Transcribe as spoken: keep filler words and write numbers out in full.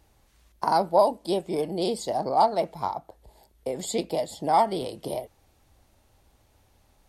I won't give your niece a lollipop if she gets naughty again.